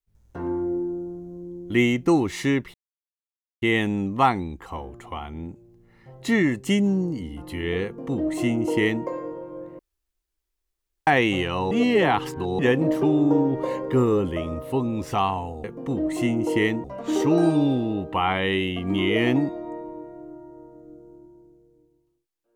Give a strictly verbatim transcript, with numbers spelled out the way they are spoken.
李杜诗篇，天万口传，至今已觉不新鲜。再有叶罗人出，各领风骚不新鲜，数百年。